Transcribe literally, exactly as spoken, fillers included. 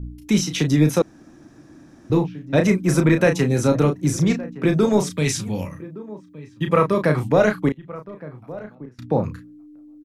тысяча девятьсот году один изобретательный задрот из МИД придумал Space War. И про то, как в барах появился Понг.